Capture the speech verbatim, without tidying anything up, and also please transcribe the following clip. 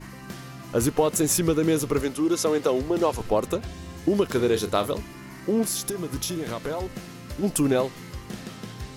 As hipóteses em cima da mesa para aventura são então uma nova porta, uma cadeira agitável, um sistema de descida em rapel, um túnel